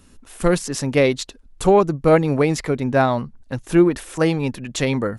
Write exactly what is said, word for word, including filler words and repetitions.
first disengaged, tore the burning wainscoting down, and threw it flaming into the chamber.